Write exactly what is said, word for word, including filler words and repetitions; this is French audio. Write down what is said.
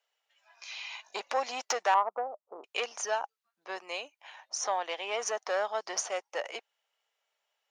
Hippolyte Darde et Elsa Benet sont les réalisateurs de cet épisode.